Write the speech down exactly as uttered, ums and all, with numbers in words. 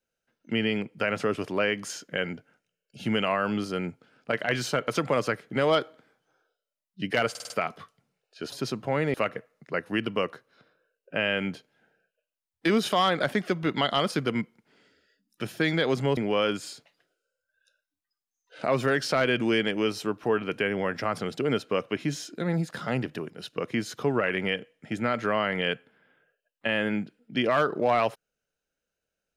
meaning dinosaurs with legs and human arms. And like, I just, at a certain point, I was like, you know what? You got to stop. Just disappointing. Fuck it. Like, read the book. And it was fine. I think the, my, honestly, the, the thing that was most was, I was very excited when it was reported that Danny Warren Johnson was doing this book, but he's, I mean, he's kind of doing this book. He's co-writing it. He's not drawing it. And the art, while